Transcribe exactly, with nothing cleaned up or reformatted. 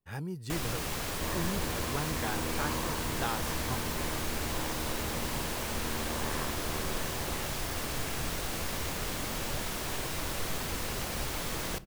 हामी जे गरौँ उनी भगवानका शाश्वत दास हौँ।